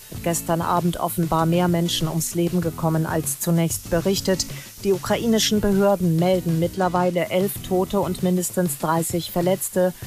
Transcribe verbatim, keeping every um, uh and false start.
Gestern Abend offenbar mehr Menschen ums Leben gekommen als zunächst berichtet. Die ukrainischen Behörden melden mittlerweile elf Tote und mindestens dreißig Verletzte.